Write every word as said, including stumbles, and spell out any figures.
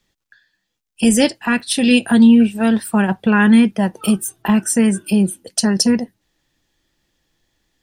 Is it actually unusual for a planet that its axis is tilted?